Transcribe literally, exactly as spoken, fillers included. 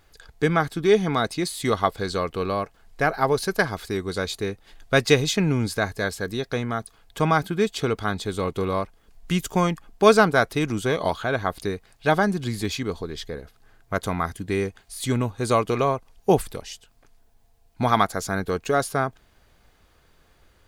به محدوده حمایتی سی و هفت هزار دلار در اواسط هفته گذشته و جهش نوزده درصدی قیمت تا محدوده چهل و پنج هزار دلار، بیت کوین بازم در طی روزهای آخر هفته روند ریزشی به خودش گرفت و تا محدوده سی و نه هزار دلار افت داشت. محمد حسن دادجو هستم.